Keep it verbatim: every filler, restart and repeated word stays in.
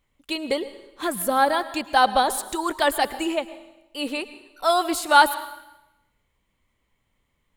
ਕਿੰਡਲ ਹਜ਼ਾਰਾਂ ਕਿਤਾਬਾਂ ਸਟੋਰ ਕਰ ਸਕਦੀ ਹੈ। ਇਹ ਅਵਿਸ਼ਵਾਸ!